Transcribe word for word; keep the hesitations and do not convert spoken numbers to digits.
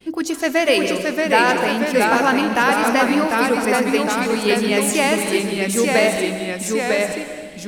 cinco de fevereiro, data em que os parlamentares devem ouvir o presidente do I N S S, Gilberto